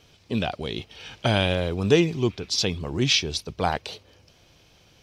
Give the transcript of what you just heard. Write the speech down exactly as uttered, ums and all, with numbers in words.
in that way. Uh, when they looked at Saint Mauritius the Black,